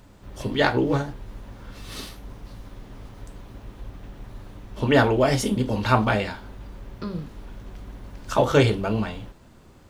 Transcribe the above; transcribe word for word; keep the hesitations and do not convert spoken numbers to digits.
ผมอยากรู้ว่าผมอยากรู้ว่าไอ้สิ่งที่ผมทำไปอ่ะเขาเคยเห็นบ้างไหม